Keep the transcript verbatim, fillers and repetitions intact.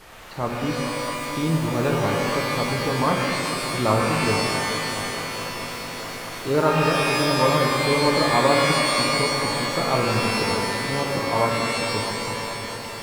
ছাব্বিশ তিন দু হাজার বাইশ অর্থাৎ ছাব্বিশে মার্চ লাউটি রয়েছে। এবার আসা যাক, এখানে বলা হয় কেবলমাত্র আবাসিক শিক্ষক শিক্ষিকা আবেদন করতে পারে, শুধুমাত্র আবাসিক শিক্ষক।